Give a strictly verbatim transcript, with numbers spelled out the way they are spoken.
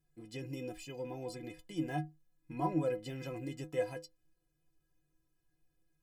Vjin na fshigo mang was gniftina, mang war vjin jang nijete hach.